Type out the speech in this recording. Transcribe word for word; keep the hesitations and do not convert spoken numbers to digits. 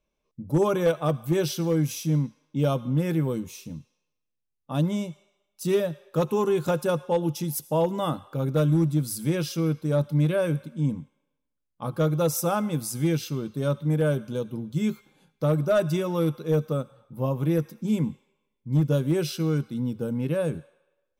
горе обвешивающим и обмеривающим. Они те, которые хотят получить сполна, когда люди взвешивают и отмеряют им. А когда сами взвешивают и отмеряют для других, тогда делают это во вред им, не довешивают и не домеряют.